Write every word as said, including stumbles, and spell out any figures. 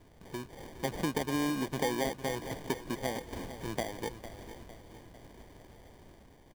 S C W, you can go right down to fifty hertz and that is it.